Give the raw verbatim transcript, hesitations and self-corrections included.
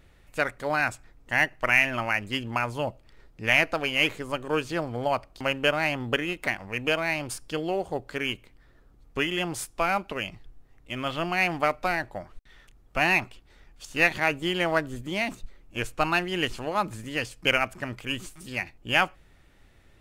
Мастер-класс, как правильно водить базук. Для этого я их и загрузил в лодки. Выбираем Брика, выбираем скиллуху Крик, пылим статуи и нажимаем в атаку. Так, все ходили вот здесь и становились вот здесь в пиратском кресте. Я